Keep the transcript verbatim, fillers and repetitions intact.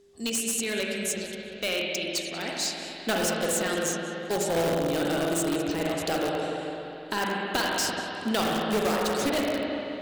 necessarily considered bad debt, right? No, it sounds awful, and you know, obviously you've paid off double. Um, but no, you're right. Credit